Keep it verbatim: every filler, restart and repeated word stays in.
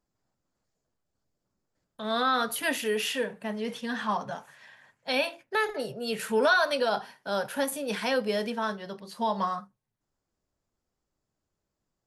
哦，确实是，感觉挺好的。哎，那你你除了那个呃川西，你还有别的地方你觉得不错吗？